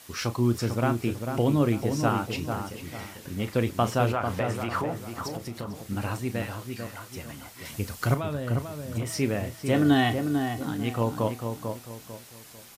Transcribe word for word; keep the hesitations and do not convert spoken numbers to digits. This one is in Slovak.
šokujúce zvraty, ponoríte sa a čítate. Pri niektorých pasážach bez dychu a s pocitom mrazivého temene. Je to krvavé, desivé, temné a niekoľko